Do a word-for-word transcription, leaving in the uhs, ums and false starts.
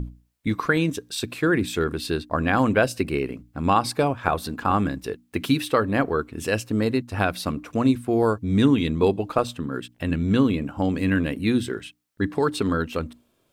Ukraine's security services are now investigating, and Moscow hasn't commented. The Kyivstar network is estimated to have some twenty-four million mobile customers and a million home internet users. Reports emerged on